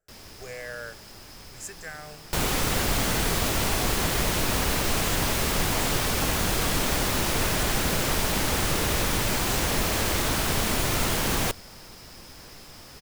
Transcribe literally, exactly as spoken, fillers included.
where we sit down.